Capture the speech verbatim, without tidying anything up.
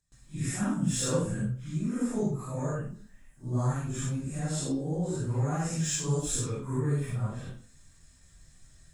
He found himself in a beautiful garden lying between the castle walls and the rising slopes of a great mountain.